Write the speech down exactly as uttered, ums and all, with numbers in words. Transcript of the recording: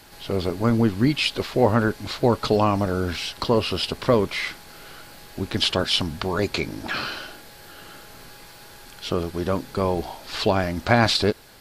so that when we reach the four hundred four kilometers closest approach, we can start some braking so that we don't go flying past it.